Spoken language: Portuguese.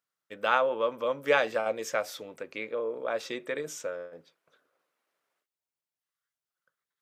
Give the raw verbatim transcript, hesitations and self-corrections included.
Me dá, vamos, vamos viajar nesse assunto aqui que eu achei interessante.